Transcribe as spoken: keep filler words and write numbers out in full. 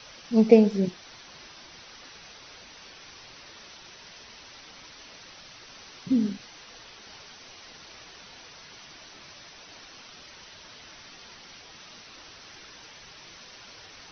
Entendi. Hum.